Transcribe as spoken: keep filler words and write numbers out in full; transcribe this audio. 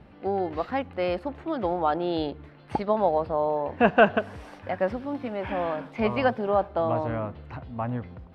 막 할 때 소품을 너무 많이 집어먹어서 약간 소품팀에서 제지가 어, 들어왔던. 맞아요. 다, 많이